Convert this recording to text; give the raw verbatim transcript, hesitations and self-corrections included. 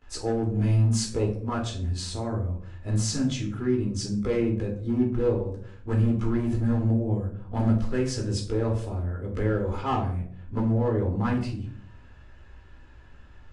Its old mane spake much in his sorrow, and sent you greetings, and bade that ye build, when he breathed no more, on the place of his balefire a barrow high, memorial mighty.